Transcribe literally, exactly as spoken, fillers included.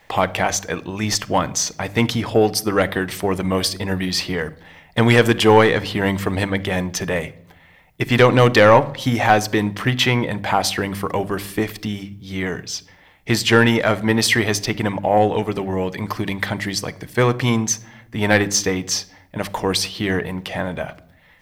podcast at least once. I think he holds the record for the most interviews here, and we have the joy of hearing from him again today. If you don't know Daryl, he has been preaching and pastoring for over fifty years. His journey of ministry has taken him all over the world, including countries like the Philippines, the United States, and of course here in Canada.